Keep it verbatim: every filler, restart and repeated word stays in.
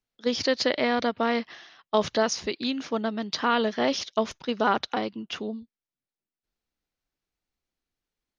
richtete er dabei auf das für ihn fundamentale Recht auf Privateigentum.